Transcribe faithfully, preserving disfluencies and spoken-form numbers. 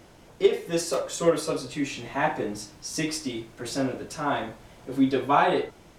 If this sort of substitution happens sixty percent of the time, if we divide it